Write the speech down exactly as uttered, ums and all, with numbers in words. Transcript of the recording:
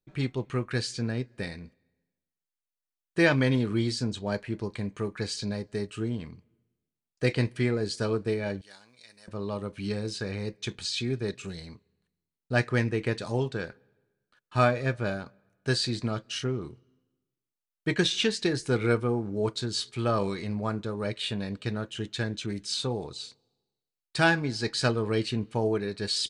People procrastinate then? There are many reasons why people can procrastinate their dream. They can feel as though they are young and have a lot of years ahead to pursue their dream, like when they get older. However, this is not true. Because just as the river waters flow in one direction and cannot return to its source, time is accelerating forward at a speed